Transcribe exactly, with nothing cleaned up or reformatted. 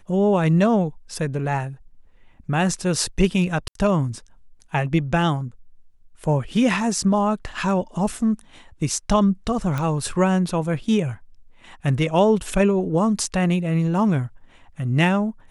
"Oh, I know," said the lad. "Master's picking up stones, I'll be bound, for he has marked how often this Tom Totherhouse runs over here, and the old fellow won't stand it any longer, and now